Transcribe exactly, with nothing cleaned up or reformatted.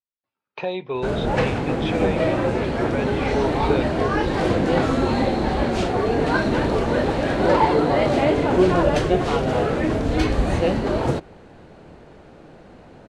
Cables need insulation to prevent short circuits.